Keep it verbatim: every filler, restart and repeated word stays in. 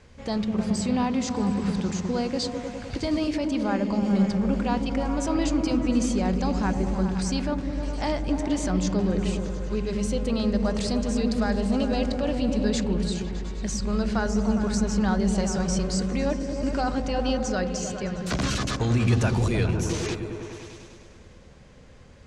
tanto por funcionários como por futuros colegas, que pretendem efetivar a componente burocrática, mas ao mesmo tempo iniciar tão rápido quanto possível a integração dos calouros. O I P V C tem ainda quatrocentas e oito vagas em aberto para vinte e dois cursos. A segunda fase do Concurso Nacional de Acesso ao Ensino Superior decorre até ao dia dezoito de setembro. Liga-te à corrente.